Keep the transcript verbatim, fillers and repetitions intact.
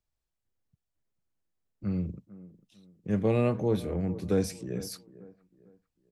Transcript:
うん。いや、バナナ工場は本当大好きです。